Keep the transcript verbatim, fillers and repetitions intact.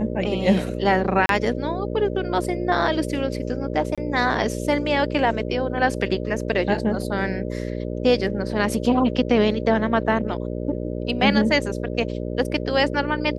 Ay, qué miedo. eh, las rayas, no, pero tú no hacen nada, los tiburoncitos no te hacen nada. Ese es el miedo que le ha metido uno a las películas, pero ellos no Ajá, son, sí, ellos no son así que, ay, que te ven y te van a matar, no. Y menos ujú, esos, porque los que tú ves normalmente